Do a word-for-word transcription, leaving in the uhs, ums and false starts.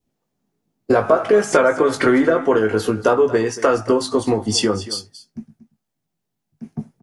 La patria estará construida por el resultado de estas dos cosmovisiones.